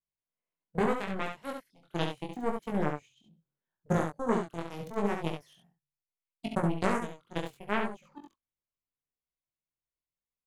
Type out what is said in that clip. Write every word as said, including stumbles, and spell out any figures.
Były tam marchewki, które świeciły w ciemności, brokuły, które tańczyły na wietrze i pomidory, które śpiewały cichutko.